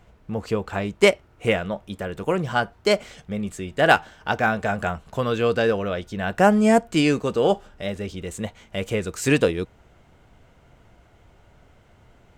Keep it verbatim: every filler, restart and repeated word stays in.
目標を書いて、部屋の至るところに貼って、目についたら、あかんあかんあかん、この状態で俺は生きなあかんねやっていうことを、えー、ぜひですね、えー、継続するという